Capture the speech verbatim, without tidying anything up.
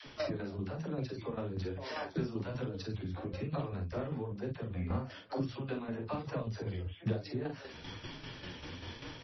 și rezultatele acestor alegeri, rezultatele acestui scrutin parlamentar vor determina cursul de mai departe al țării. De aceea,